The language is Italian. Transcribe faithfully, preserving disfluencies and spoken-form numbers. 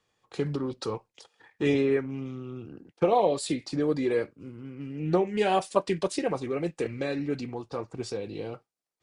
Che brutto. Ehm, però sì, ti devo dire, mm, non mi ha fatto impazzire, ma sicuramente è meglio di molte altre serie. Eh.